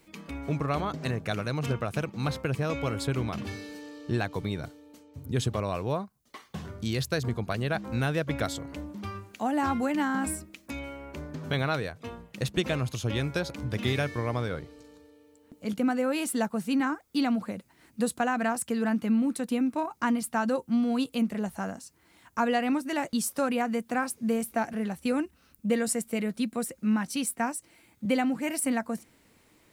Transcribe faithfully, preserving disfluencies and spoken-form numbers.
Un programa en el que hablaremos del placer más preciado por el ser humano, la comida. Yo soy Pablo Balboa y esta es mi compañera Nadia Picasso. Hola, buenas. Venga, Nadia, explica a nuestros oyentes de qué irá el programa de hoy. El tema de hoy es la cocina y la mujer, dos palabras que durante mucho tiempo han estado muy entrelazadas. Hablaremos de la historia detrás de esta relación, de los estereotipos machistas, de las mujeres en la cocina